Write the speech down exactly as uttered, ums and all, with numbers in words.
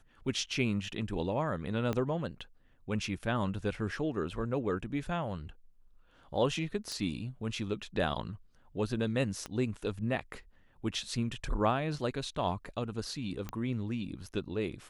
which changed into alarm in another moment, when she found that her shoulders were nowhere to be found. All she could see, when she looked down, was an immense length of neck, which seemed to rise like a stalk out of a sea of green leaves that lay